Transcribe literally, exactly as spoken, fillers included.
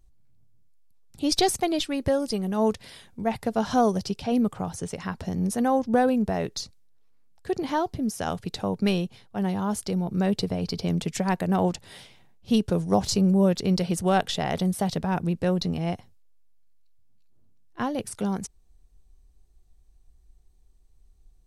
He's just finished rebuilding an old wreck of a hull that he came across, as it happens, an old rowing boat. Couldn't help himself, he told me when I asked him what motivated him to drag an old heap of rotting wood into his workshed and set about rebuilding it. Alex glanced